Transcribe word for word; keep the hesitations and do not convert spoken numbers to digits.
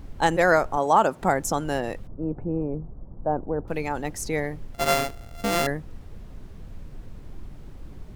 And there are a lot of parts on the E P that we're putting out next year.